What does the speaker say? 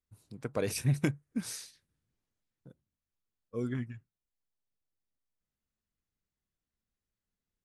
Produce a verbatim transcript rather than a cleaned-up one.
¿No te parece? Ok, ok.